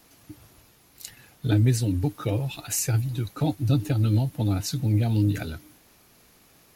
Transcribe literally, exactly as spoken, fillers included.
La maison Beaucorps a servi de camp d'internement pendant la Seconde Guerre mondiale.